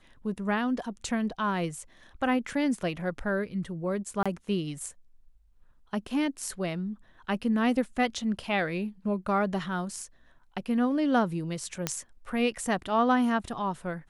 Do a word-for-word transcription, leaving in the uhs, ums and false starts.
with round upturned eyes, but I translate her purr into words like these. I can't swim. I can neither fetch and carry, nor guard the house. I can only love you, mistress. Pray accept all I have to offer.